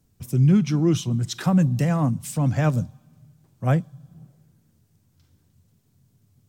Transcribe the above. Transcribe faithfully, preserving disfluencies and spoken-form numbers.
the New Jerusalem, it's coming down from heaven, right?